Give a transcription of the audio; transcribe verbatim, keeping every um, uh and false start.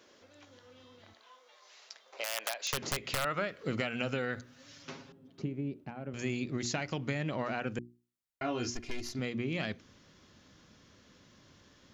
And that should take care of it. We've got another T V out of the recycle bin or out of the pile, as the case may be. I